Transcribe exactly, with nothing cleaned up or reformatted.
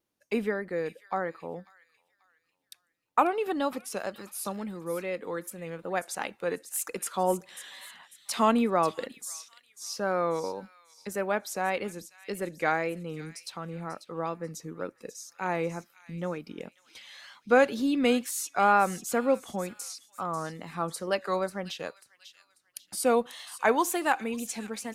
a very good article. I don't even know if it's a, if it's someone who wrote it or it's the name of the website, but it's it's called Tony Robbins. So is it a website? Is it is it a guy named Tony Har- Robbins who wrote this? I have no idea. But he makes um, several points on how to let go of a friendship. So I will say that maybe ten percent